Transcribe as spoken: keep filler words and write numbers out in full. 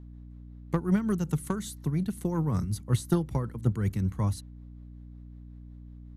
But remember that the first three to four runs are still part of the break-in process.